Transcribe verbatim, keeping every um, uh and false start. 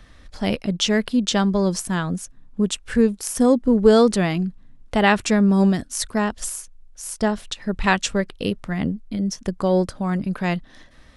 play a jerky jumble of sounds which proved so bewildering that after a moment Scraps stuffed her patchwork apron into the gold horn and cried,